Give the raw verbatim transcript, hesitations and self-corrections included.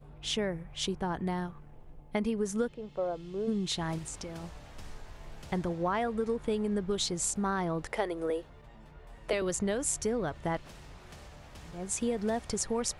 Sure, she thought now. And he was looking for a moonshine still. And the wild little thing in the bushes smiled cunningly. There was no still up that. As he had left his horse